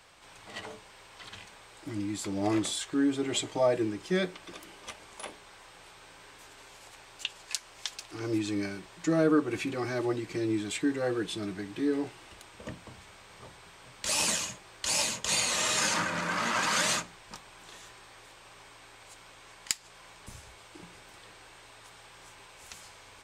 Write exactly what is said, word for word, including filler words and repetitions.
I'm going to use the long screws that are supplied in the kit. I'm using a driver, but if you don't have one, you can use a screwdriver. It's not a big deal.